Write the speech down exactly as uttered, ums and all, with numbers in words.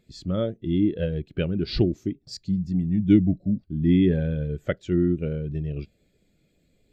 et euh, qui permet de chauffer, ce qui diminue de beaucoup les euh, factures euh, d'énergie.